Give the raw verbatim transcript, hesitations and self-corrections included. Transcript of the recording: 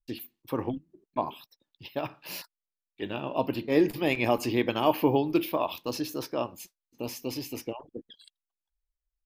sich verhundertfacht. Ja, genau. Aber die Geldmenge hat sich eben auch verhundertfacht. Das ist das Ganze. Das, das ist das Ganze.